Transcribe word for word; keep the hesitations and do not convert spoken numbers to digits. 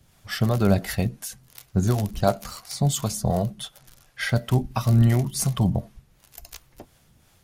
Chemin de la Crête, zéro quatre, cent soixante Château-Arnoux-Saint-Auban